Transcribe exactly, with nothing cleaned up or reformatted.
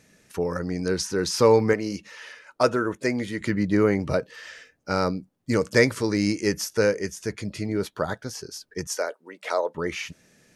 for. I mean, there's there's so many other things you could be doing, but um, you know, thankfully, it's the it's the continuous practices. It's that recalibration